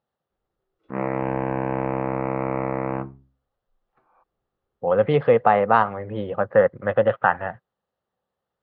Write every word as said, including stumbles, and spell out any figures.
โอ้แล้วพี่เคยไปบ้างไหมพี่คอนเสิร์ตไมเคิลแจ็คสันอะ